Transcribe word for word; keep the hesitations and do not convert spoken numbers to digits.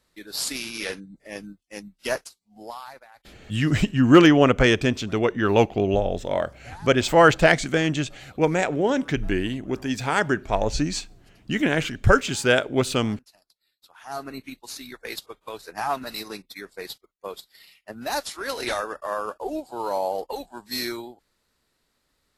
you to see and, and, and get live action. You, you really want to pay attention to what your local laws are. But as far as tax advantages, well, Matt, one could be with these hybrid policies, you can actually purchase that with some. So how many people see your Facebook post and how many link to your Facebook post? And that's really our, our overall overview